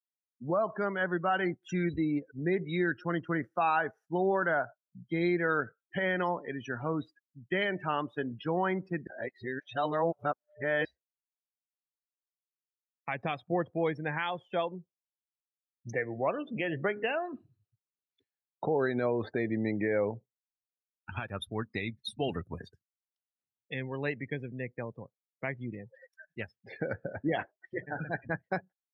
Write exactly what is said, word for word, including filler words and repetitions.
Welcome, everybody, to the mid-year twenty twenty-five Florida Gator panel. It is your host, Dan Thompson, joined today. Here's Hello. High Top Sports Boys in the house, Sheldon. David Waters, Gators Breakdown. Corey Knowles, Stadium Miguel. High Top Sport, Dave Smolderquist. And we're late because of Nick Del Toro. Back to you, Dan. Yes. yeah.